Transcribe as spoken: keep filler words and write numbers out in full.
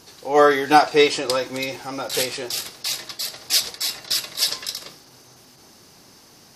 Or you're not patient like me. I'm not patient.